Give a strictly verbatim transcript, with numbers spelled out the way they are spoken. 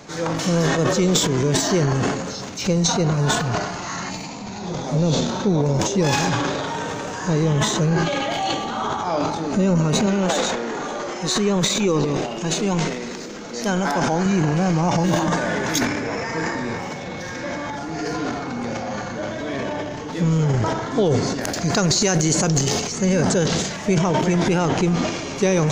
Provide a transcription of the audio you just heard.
那个金属的线呢，天线安装，那布哦旧的，还用绳，还用好像还是用绣的，还是用像那个红衣服那麻红袍。嗯，哦，你当写字三字，这个这笔好紧，笔好紧，这用。